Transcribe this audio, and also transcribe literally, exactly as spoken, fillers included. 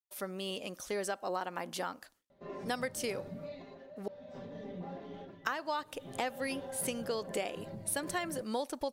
for me and clears up a lot of my junk. Number two, I walk every single day, sometimes multiple